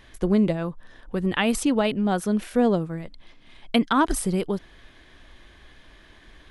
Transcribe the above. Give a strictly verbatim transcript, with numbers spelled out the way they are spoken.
the window, with an icy white muslin frill over it, and opposite it was